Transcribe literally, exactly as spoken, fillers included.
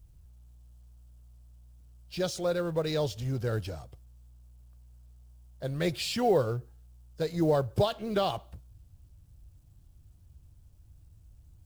Just let everybody else do their job. And make sure that you are buttoned up